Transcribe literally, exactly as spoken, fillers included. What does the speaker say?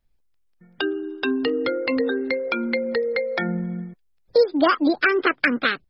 Tidak diangkat-angkat.